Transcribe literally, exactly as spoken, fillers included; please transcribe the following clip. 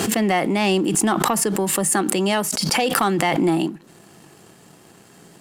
given that name, it's not possible for something else to take on that name.